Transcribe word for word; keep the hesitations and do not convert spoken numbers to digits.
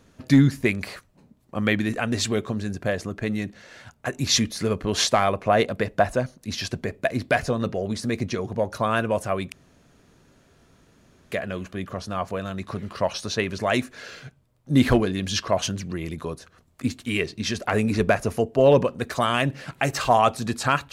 do think, and maybe this, and this is where it comes into personal opinion, he suits Liverpool's style of play a bit better. He's just a bit better. He's better on the ball. We used to make a joke about Klein, about how he get a nosebleed crossing halfway line. He couldn't cross to save his life. Nico Williams' crossing's really good. He, he is. He's just, I think he's a better footballer, but the Klein, it's hard to detach